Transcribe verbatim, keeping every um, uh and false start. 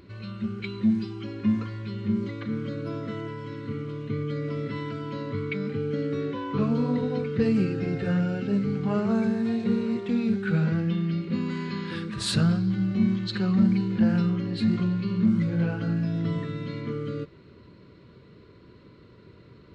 Oh, baby, darling, why do you cry? The sun's going down, is it in your eyes?